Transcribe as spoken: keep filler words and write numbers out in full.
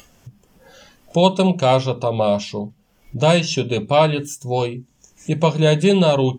Потым кажа Тамашу: «Дай сюды палец твой і паглядзі на рукі